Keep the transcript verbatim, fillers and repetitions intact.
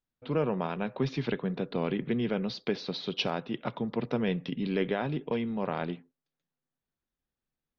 Nella cultura romana questi frequentatori venivano spesso associati a comportamenti illegali o immorali.